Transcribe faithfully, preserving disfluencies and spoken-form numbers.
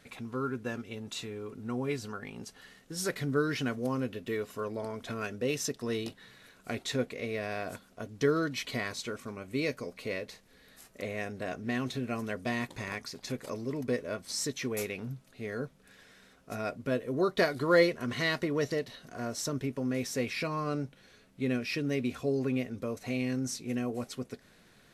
converted them into noise marines. This is a conversion I've wanted to do for a long time. Basically, I took a, a, a dirge caster from a vehicle kit and uh, mounted it on their backpacks. It took a little bit of situating here, uh, but it worked out great. I'm happy with it. Uh, some people may say, Sean, you know, shouldn't they be holding it in both hands? You know, what's with the